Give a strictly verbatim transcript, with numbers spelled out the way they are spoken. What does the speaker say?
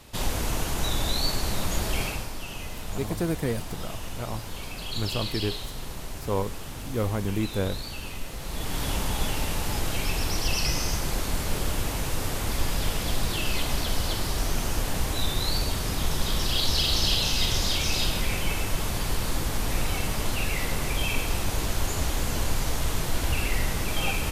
Vilket jag tycker är jättebra. Ja. Men samtidigt så gör han ju lite